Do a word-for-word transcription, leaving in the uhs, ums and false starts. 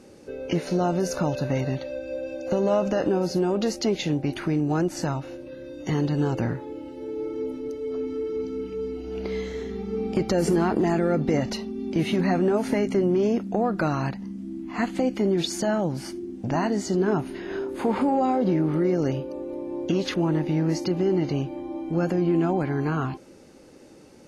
If love is cultivated, the love that knows no distinction between oneself and another, it does not matter a bit if you have no faith in me or God. Have faith in yourselves. That is enough. For who are you really? Each one of you is divinity, whether you know it or not.